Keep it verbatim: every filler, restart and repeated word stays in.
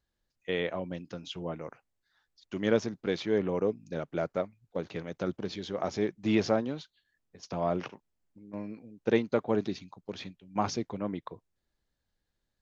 eh, aumentan su valor. Si tú miras el precio del oro, de la plata, cualquier metal precioso, hace diez años estaba al, un, un treinta a cuarenta y cinco por ciento más económico.